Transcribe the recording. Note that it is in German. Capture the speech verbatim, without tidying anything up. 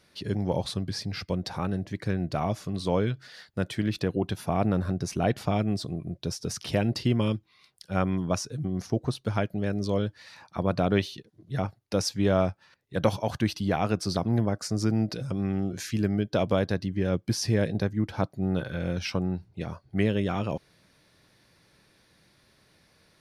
irgendwo auch so ein bisschen spontan entwickeln darf und soll. Natürlich der rote Faden anhand des Leitfadens und das, das Kernthema, ähm, was im Fokus behalten werden soll. Aber dadurch, ja, dass wir ja doch auch durch die Jahre zusammengewachsen sind, ähm, viele Mitarbeiter, die wir bisher interviewt hatten, äh, schon ja mehrere Jahre